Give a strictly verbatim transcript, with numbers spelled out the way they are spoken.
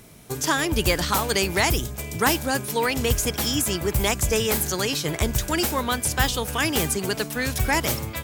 Time to get holiday ready. Right Rug Flooring makes it easy with next day installation and twenty-four month special financing with approved credit.